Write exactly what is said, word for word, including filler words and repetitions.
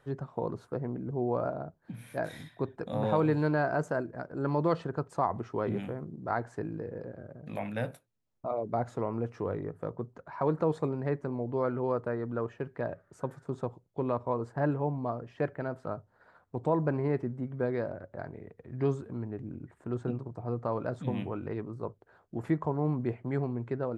شتا خالص، فاهم اللي هو. يعني كنت بحاول اه. ان انا اسال، الموضوع الشركات صعب شويه، فاهم، أمم. بعكس ال العملات. اه بعكس العملات شويه. فكنت حاولت اوصل لنهايه الموضوع، اللي هو طيب لو الشركه صفت فلوسها كلها خالص، هل هم الشركه نفسها مطالبه ان هي تديك بقى يعني جزء من الفلوس اللي انت كنت حاططها او الاسهم، أمم. ولا ايه بالظبط؟ وفي قانون بيحميهم من كده، ولا